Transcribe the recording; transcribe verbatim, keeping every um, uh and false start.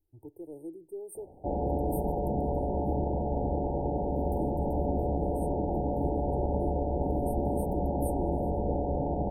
un potere religioso